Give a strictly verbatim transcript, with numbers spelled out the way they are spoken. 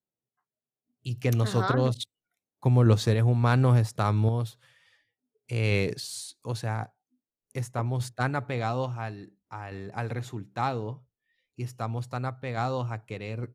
y que Ajá. nosotros, como los seres humanos, estamos, eh, s o sea, estamos tan apegados al al al resultado y estamos tan apegados a querer